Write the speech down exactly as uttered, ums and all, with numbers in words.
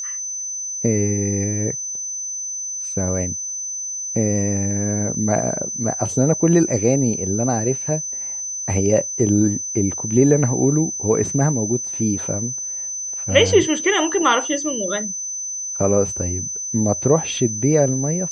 إيه ثواني. إيه ما, ما اصل انا كل الاغاني اللي انا عارفها هي ال... الكوبليه اللي انا هقوله هو اسمها موجود فيه، فاهم؟ ماشي، مش مشكلة، ممكن ما اعرفش اسم المغني. فخلاص طيب، ما تروحش تبيع المية